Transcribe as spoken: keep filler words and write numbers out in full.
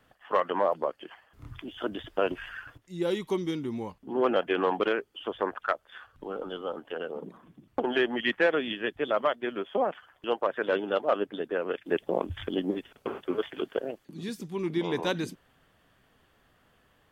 froidement abattus. Ils sont disparus. Il y a eu combien de morts? Nous, on a dénombré soixante-quatre. Oui, on les a enterrés. Les militaires, ils étaient là-bas dès le soir. Ils ont passé la nuit là-bas avec les avec les tentes. C'est les militaires qui sont sur le terrain. Juste pour nous dire l'état d'esprit.